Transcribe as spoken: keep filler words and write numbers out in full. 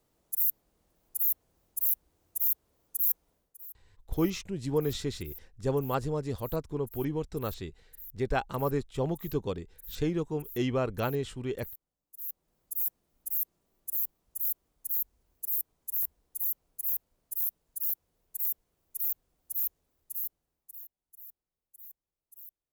ক্ষয়িষ্ণু জীবনের শেষে যেমন মাঝে মাঝে হঠাৎ কোনো পরিবর্তন আসে, যেটা আমাদের চমকিত করে, সেইরকম এইবার গানে সুরে এক